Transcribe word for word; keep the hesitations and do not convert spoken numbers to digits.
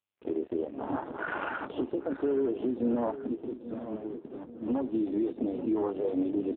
В конце концов, жизненно многие известные и уважаемые люди